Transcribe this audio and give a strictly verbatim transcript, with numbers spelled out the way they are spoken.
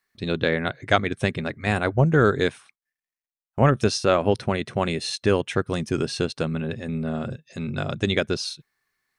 the other day, and it got me to thinking, like, man, I wonder if I wonder if this uh, whole twenty twenty is still trickling through the system, and and uh, and uh, then you got this